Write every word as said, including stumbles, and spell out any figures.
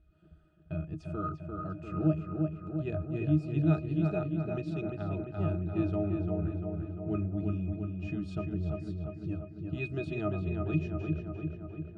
Uh, it's for it's for our joy. joy. Yeah, yeah. He's, he's not he's not he's not missing out on his own his own his own when we choose something else. Yeah, he is missing out on the relationship.